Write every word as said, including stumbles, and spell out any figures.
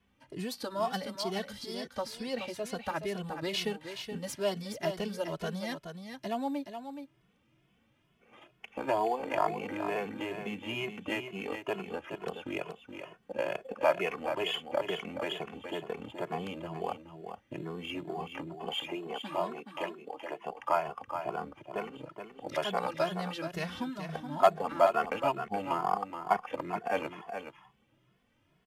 جوستومون الانطلاق في تصوير حساس التعبير المباشر بالنسبة للتلفزة الوطنية العمومي. هذا هو يعني اللي بيزيد ذاتي التلفزة في التصوير. التعبير المباشر التعبير المباشر للسادة المستمعين هو انه يجيبوا ممثلين يبقاو يتكلموا ثلاثة دقائق مثلا في التلفزة مباشرة. البرنامج بتاعهم قدم برنامجهم هما أكثر من ألف